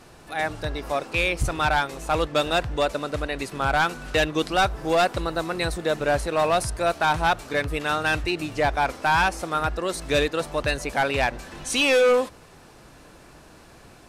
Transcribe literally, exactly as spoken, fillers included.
M dua puluh empat K Semarang. Salut banget buat teman-teman yang di Semarang dan good luck buat teman-teman yang sudah berhasil lolos ke tahap grand final nanti di Jakarta. Semangat terus, gali terus potensi kalian. See you.